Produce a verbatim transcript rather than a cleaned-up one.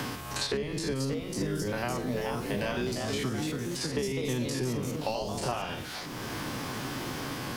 Stay in tune. Stay in tune. You're going to have more, and that is the truth. Stay in tune all the time.